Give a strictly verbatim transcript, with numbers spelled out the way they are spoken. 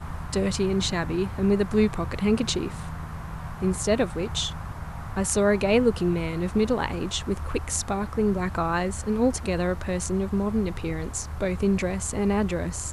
dirty and shabby, and with a blue pocket handkerchief, instead of which I saw a gay-looking man of middle age with quick sparkling black eyes and altogether a person of modern appearance, both in dress and address.